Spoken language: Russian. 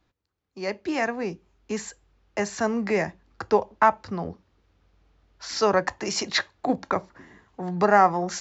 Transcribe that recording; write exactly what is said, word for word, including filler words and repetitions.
Я первый из СНГ, кто апнул сорок тысяч кубков в бравл